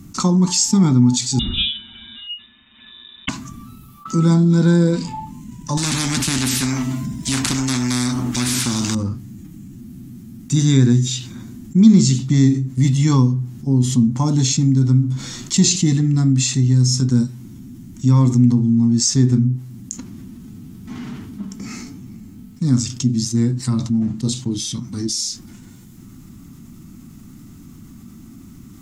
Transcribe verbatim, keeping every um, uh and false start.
kalmak istemedim açıkçası. Ölenlere Allah rahmet eylesin, yakınlarına başsağlığı dileyerek minicik bir video olsun paylaşayım dedim. Keşke elimden bir şey gelse de yardımda bulunabilseydim. Ne yazık ki biz de yardıma muhtaç pozisyondayız.